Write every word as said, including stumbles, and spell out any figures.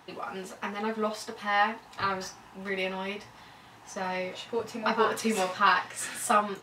ones, and then I've lost a pair and I was really annoyed. So she bought two more I packs. bought two more packs. Some